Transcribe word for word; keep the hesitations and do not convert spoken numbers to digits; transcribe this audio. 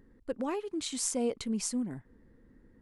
But why didn't you say it to me sooner?